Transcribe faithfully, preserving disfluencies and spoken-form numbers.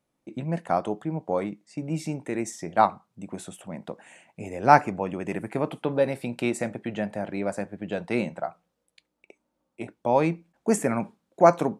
il mercato prima o poi si disinteresserà di questo strumento, ed è là che voglio vedere, perché va tutto bene finché sempre più gente arriva, sempre più gente entra. E poi queste erano quattro